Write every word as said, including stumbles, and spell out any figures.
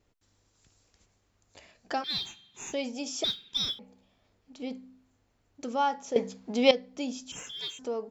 команда шестьдесят пять двадцать две тысячи девятнадцатого года